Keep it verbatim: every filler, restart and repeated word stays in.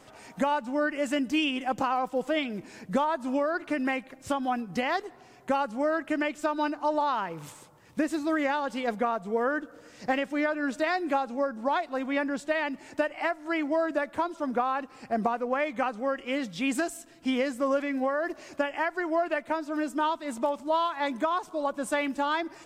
God's word is indeed a powerful thing. God's word can make someone dead. God's word can make someone alive. This is the reality of God's word. And if we understand God's word rightly, we understand that every word that comes from God, and by the way, God's word is Jesus. He is the living word. That every word that comes from his mouth is both law and gospel at the same time.